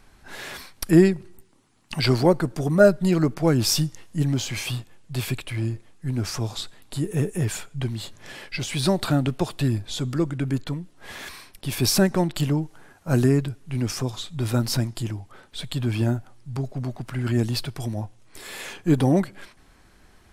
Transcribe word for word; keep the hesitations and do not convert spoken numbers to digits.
Et je vois que pour maintenir le poids ici, il me suffit d'effectuer une force qui est F demi. Je suis en train de porter ce bloc de béton qui fait cinquante kilos à l'aide d'une force de vingt-cinq kilos, ce qui devient beaucoup, beaucoup plus réaliste pour moi. Et donc,